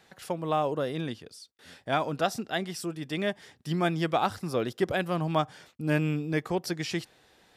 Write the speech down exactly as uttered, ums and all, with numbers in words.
Kontaktformular oder ähnliches. Ja, und das sind eigentlich so die Dinge, die man hier beachten soll. Ich gebe einfach nochmal eine kurze Geschichte